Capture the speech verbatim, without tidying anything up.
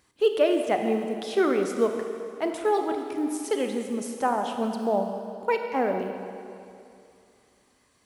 He gazed at me with a curious look, and twirled what he considered his moustache once more, quite airily.